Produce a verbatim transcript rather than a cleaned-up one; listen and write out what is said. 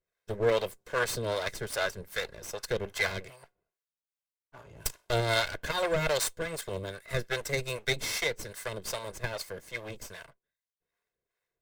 the world of personal exercise and fitness. Let's go to jogging. Oh, yeah. Uh, a Colorado Springs woman has been taking big shits in front of someone's house for a few weeks now.